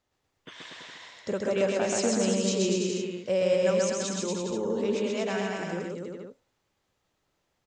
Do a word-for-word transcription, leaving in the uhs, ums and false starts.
Trocaria facilmente, é, não sentir dor por regenerar, entendeu?